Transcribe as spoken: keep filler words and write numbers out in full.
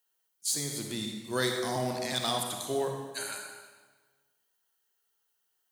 Seems to be great on and off the court.